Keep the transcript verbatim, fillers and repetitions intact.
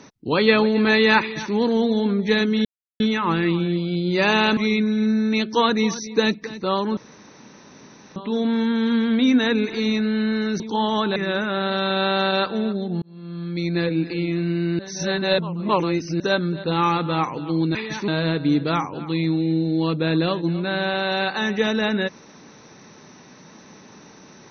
ويوم يحشرهم جميعا يا جن قد استكثرتم من الإنس قال ياؤهم من الإنس نبر استمتع بعضنا ببعض وبلغنا أجلنا